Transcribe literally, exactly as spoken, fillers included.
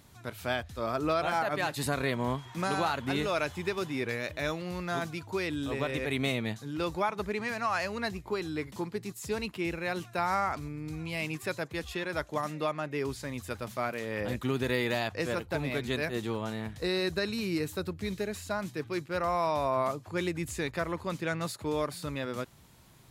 Perfetto, allora a te piace Sanremo? Ma lo guardi? Allora ti devo dire, è una di quelle. Lo guardi per i meme? Lo guardo per i meme, no, è una di quelle competizioni che in realtà mi è iniziata a piacere da quando Amadeus ha iniziato a fare, a includere i rapper, comunque gente giovane. E da lì è stato più interessante. Poi però quell'edizione Carlo Conti l'anno scorso mi aveva